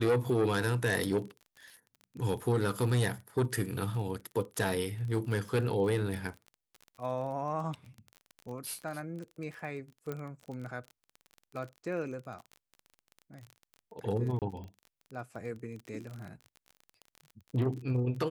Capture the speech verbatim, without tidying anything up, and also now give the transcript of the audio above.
ลิเวอร์พูลมาตั้งแต่ยุคโอ้โหพูดแล้วก็ไม่อยากพูดถึงเนาะโอ้โหปวดใจยุคไมเคิลโอเว่นเลยครับอ๋อโหตอนนั้นมีใครเป็นคนคุมนะครับโรเจอร์หรือเปล่าไม่โออาจจะ้ลาฟาเอลเบนิเตสหรือเปล่าฮะยุคนู้นต้อง